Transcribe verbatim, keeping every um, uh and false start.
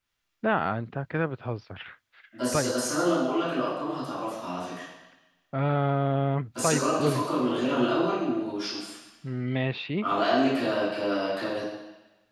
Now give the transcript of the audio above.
لا انت كده بتهزر. بس طيب. بس انا لما اقول لك الارقام هتعرفها على فكرة. آه بس طيب جرب قولي. تفكر من غيرها الاول وشوف. ماشي. على الاقل ك ك كانت